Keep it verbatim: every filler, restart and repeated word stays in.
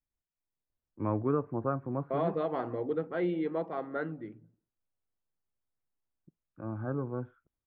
موجودة في مطاعم في مصر اه دي؟ طبعا موجودة في اي مطعم مندي. اه حلو فشخ.